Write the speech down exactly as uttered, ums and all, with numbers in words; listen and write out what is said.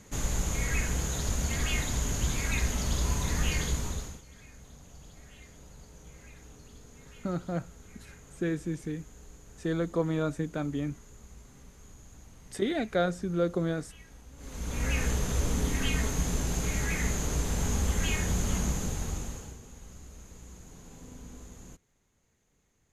Sí, sí, sí. Sí lo he comido así también. Sí, acá sí lo he comido así.